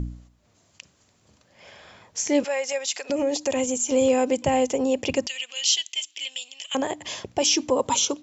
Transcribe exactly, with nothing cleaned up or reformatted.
Слепая девочка думает, что родители ее обитают. Они ей приготовили большой тест пельменей. Она пощупала, пощупала.